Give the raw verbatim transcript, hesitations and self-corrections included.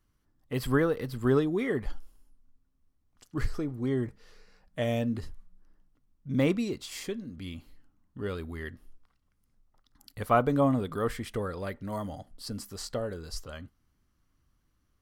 It's really, it's really weird. It's really weird. And maybe it shouldn't be really weird. If I've been going to the grocery store like normal since the start of this thing,